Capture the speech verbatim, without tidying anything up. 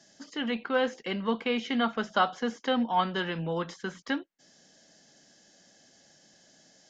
To request invocation of a subsystem on the remote system.